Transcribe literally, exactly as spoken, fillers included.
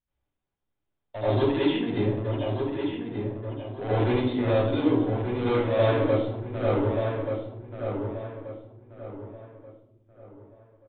Azot değişik mi diye? Azot değişik mi diye? Organik kimyasında yok. Dört A var. Karbon. Karbon. Karbon. Karbon.